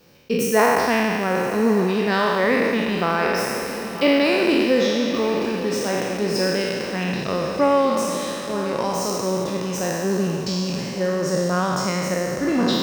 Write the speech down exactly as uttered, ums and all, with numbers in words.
It's that kind of like, ooh, you know, very creepy vibes. And maybe because you go through this like deserted kind of roads, or you also go through these like really deep hills and mountains that are pretty much